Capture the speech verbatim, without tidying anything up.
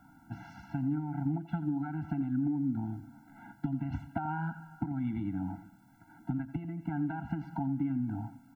Señor, muchos lugares en el mundo donde está prohibido, donde tienen que andarse escondiendo,